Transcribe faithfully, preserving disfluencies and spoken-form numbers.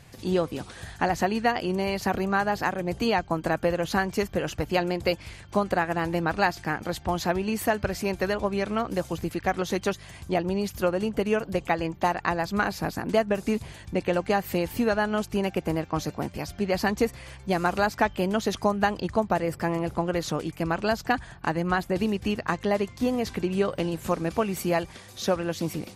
y odio. A la salida, Inés Arrimadas arremetía contra Pedro Sánchez, pero especialmente contra Grande Marlaska. Responsabiliza al presidente del Gobierno de justificar los hechos y al ministro del Interior de calentar a las masas, de advertir de que lo que hace Ciudadanos tiene que tener consecuencias. Pide a Sánchez y a Marlaska que no se escondan y comparezcan en el Congreso y que Marlaska, además de dimitir, aclare quién escribió el informe policial sobre los incidentes.